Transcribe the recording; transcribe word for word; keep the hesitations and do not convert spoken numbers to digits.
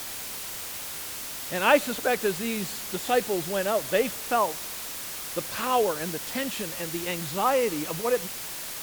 And I suspect as these disciples went out, they felt the power and the tension and the anxiety of what it